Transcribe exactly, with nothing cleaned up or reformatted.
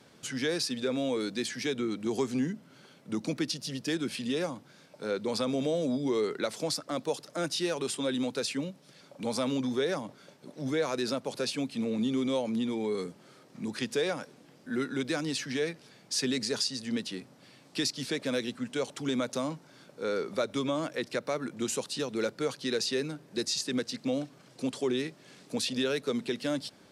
Le sujet, c'est évidemment euh, des sujets de, de revenus, de compétitivité, de filière, euh, dans un moment où euh, la France importe un tiers de son alimentation, dans un monde ouvert, ouvert à des importations qui n'ont ni nos normes, ni nos, euh, nos critères. Le, le dernier sujet, c'est l'exercice du métier. Qu'est-ce qui fait qu'un agriculteur, tous les matins, euh, va demain être capable de sortir de la peur qui est la sienne, d'être systématiquement contrôlé, considéré comme quelqu'un qui